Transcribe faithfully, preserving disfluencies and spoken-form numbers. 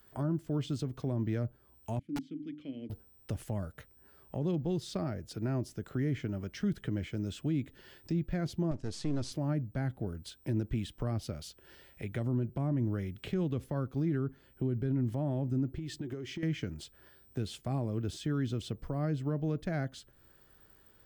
Armed Forces of Colombia, often simply called the FARC. Although both sides announced the creation of a truth commission this week, the past month has seen a slide backwards in the peace process. A government bombing raid killed a FARC leader who had been involved in the peace negotiations. This followed a series of surprise rebel attacks